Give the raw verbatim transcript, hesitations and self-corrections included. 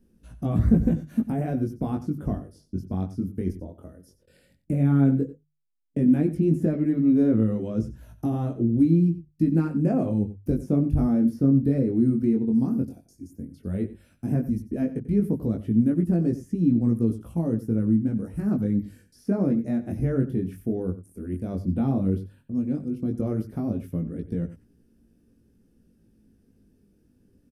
Uh, I had this box of cards, this box of baseball cards. And in nineteen seventy, whatever it was, uh, we did not know that sometime, someday, we would be able to monetize these things, right? I have these a beautiful collection, and every time I see one of those cards that I remember having selling at a Heritage for thirty thousand dollars, I'm like, oh, there's my daughter's college fund right there.